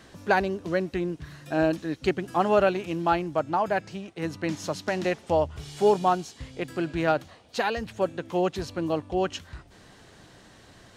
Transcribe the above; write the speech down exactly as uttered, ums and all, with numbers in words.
Planning went in uh, keeping Anwar Ali in mind, but now that he has been suspended for four months, it will be a challenge for the coach, East Bengal coach.